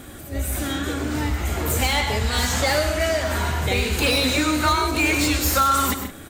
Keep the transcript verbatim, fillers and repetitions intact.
Tapping my shoulder, thinking you gon' get you some.